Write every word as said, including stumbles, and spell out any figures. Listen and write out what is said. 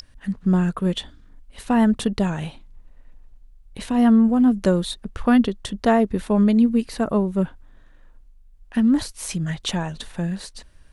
And Margaret, if I am to die, if I am one of those appointed to die before many weeks are over, I must see my child first.